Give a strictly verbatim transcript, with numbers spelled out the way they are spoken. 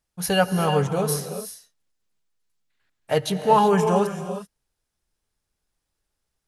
Você já comeu arroz doce? É tipo um arroz doce.